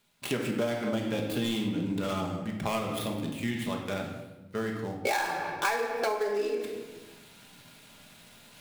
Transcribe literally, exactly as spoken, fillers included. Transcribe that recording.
kept you back and make that team and uh, be part of something huge like that. Very cool. Yeah, I was so relieved.